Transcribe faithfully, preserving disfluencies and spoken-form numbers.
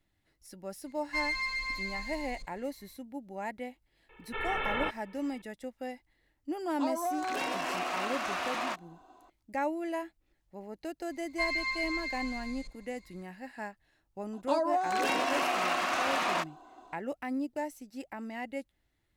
Subɔsubɔha, dunyahehe alo susu bubu aɖe, dukɔ alo hadomedzɔtsoƒe, nunɔamesi, dzi alo ɖoƒe bubu. Gawu la, vovototo dede aɖeke maganɔ anyi ku ɖe dunyahehea, ʋɔnudrɔ̃ƒe alo teƒe si le dukɔwo dome alo anyigba si dzi ame aɖe